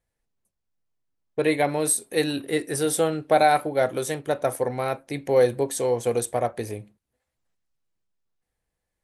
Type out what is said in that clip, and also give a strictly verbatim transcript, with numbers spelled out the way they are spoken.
Pero digamos, el, e- ¿esos son para jugarlos en plataforma tipo Xbox o solo es para P C?